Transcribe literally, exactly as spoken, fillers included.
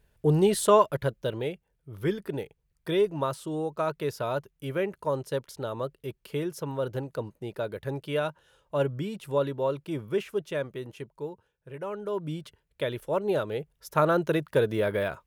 उन्नीस सौ अठहत्तर में, विल्क ने क्रेग मासुओका के साथ इवेंट कॉन्सेप्ट्स नामक एक खेल संवर्धन कंपनी का गठन किया और बीच वॉलीबॉल की विश्व चैंपियनशिप को रेडोंडो बीच, कैलिफ़ोर्निया में स्थानांतरित कर दिया गया।